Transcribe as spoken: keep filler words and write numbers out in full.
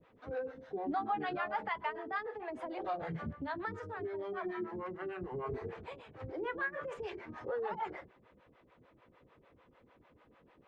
No, bueno, yo no hasta cantando me salió. Nada más eso. Levántese.